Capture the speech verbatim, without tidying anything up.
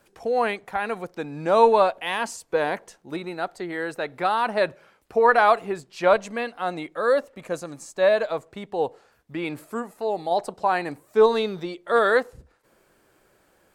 point, kind of with the Noah aspect leading up to here, is that God had poured out his judgment on the earth because of, instead of people being fruitful, multiplying, and filling the earth,